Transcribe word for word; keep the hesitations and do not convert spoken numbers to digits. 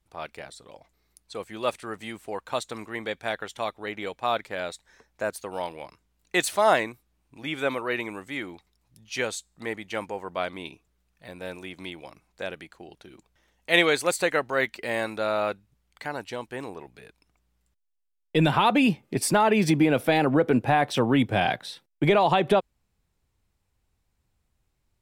podcast at all. So if you left a review for Custom Green Bay Packers Talk Radio Podcast, that's the wrong one. It's fine. Leave them a rating and review. Just maybe jump over by me and then leave me one. That'd be cool too. Anyways, let's take our break and uh, kind of jump in a little bit. In the hobby, it's not easy being a fan of ripping packs or repacks. We get all hyped up